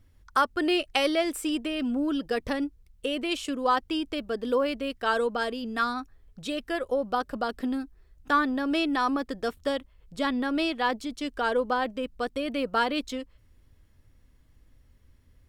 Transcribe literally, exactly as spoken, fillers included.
अपने ऐल्ल.ऐल्ल.सी. दे मूल गठन, एह्‌दे शुरुआती ते बदलोए दे कारोबारी नांऽ, जेकर ओह् बक्ख बक्ख न, तां नमें नामत दफ्तर जां नमें राज्य च कारोबार दे पते दे बारे च।